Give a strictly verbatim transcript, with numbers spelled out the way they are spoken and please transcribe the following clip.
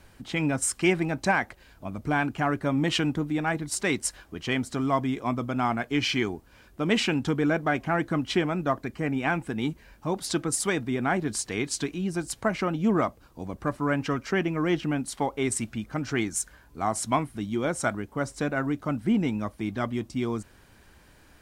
A scathing attack on the planned CARICOM mission to the United States, which aims to lobby on the banana issue. The mission, to be led by CARICOM chairman Doctor Kenny Anthony, hopes to persuade the United States to ease its pressure on Europe over preferential trading arrangements for A C P countries. Last month, the U S had requested a reconvening of the W T O's